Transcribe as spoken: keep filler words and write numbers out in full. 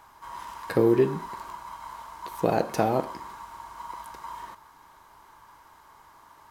coated, flat top.